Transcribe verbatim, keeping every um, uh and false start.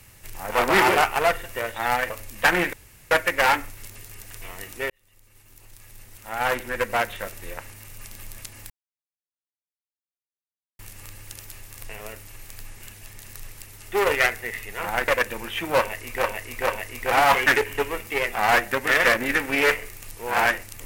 alla, alla suggestions. Uh, Danny's got the gun. Uh, he's, uh, he's made a bad shot there. Due gigantici, no? Ah, got a double shoe on. He got, he got, he got, ah, double ten. Ah, double ten, either way. Ah.